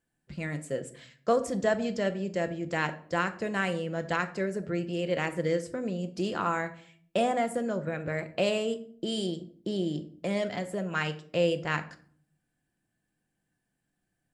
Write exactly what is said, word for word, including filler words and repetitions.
appearances. Go to w w w dot d r naima, doctor is abbreviated as it is for me, D R, N as in November, A E E, M as in Mike, A dot com.